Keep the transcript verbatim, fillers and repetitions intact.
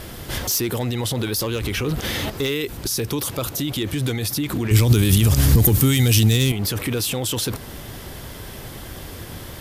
Ces grandes dimensions devaient servir à quelque chose, et cette autre partie qui est plus domestique où les gens devaient vivre. Donc on peut imaginer une circulation sur cette